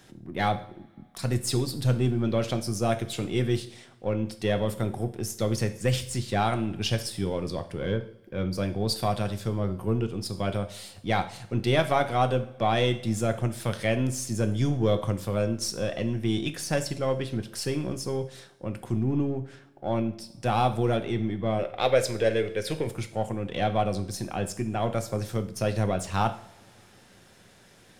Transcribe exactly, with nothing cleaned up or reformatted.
ja, Traditionsunternehmen, wie man in Deutschland so sagt, gibt es schon ewig. Und der Wolfgang Grupp ist, glaube ich, seit sechzig Jahren Geschäftsführer oder so aktuell. Ähm, sein Großvater hat die Firma gegründet und so weiter. Ja, und der war gerade bei dieser Konferenz, dieser New Work-Konferenz, äh, N W X heißt die, glaube ich, mit Xing und so und Kununu. Und da wurde halt eben über Arbeitsmodelle der Zukunft gesprochen und er war da so ein bisschen als genau das, was ich vorhin bezeichnet habe, als Hard